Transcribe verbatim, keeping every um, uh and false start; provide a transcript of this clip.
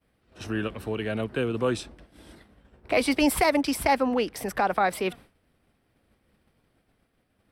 Just really looking forward to getting out there with the boys. Okay, so it's been seventy-seven weeks since Cardiff R F C have